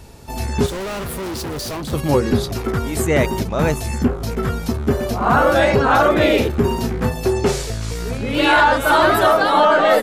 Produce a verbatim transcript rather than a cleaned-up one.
Solar Voice is the sounds of models. Isaac Maves. Haruming Harumi. We are the sounds of models.